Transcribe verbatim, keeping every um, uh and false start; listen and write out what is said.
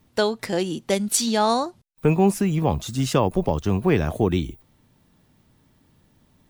都可以登记哦。本公司以往之绩效不保证未来获利。